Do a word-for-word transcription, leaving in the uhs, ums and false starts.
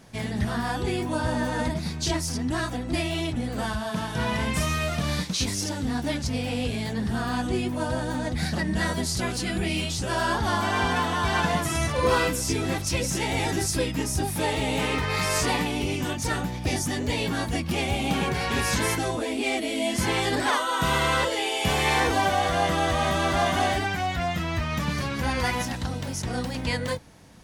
In Hollywood, just another name in lights. Just another day in Hollywood, another star to reach the heights. Once you have tasted the sweetness of fame, staying on top is the name of the game. It's just the way it is in Hollywood. The lights are always glowing and the